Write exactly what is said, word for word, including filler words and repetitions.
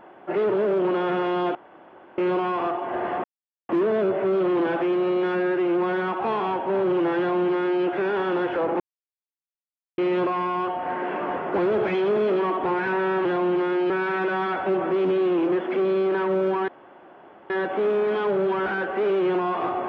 يوفون بالنذر ويخافون يوما كان شره مستطيرا ويطعمون الطعام يوما على حبه مسكينا ويتيما وأسيرا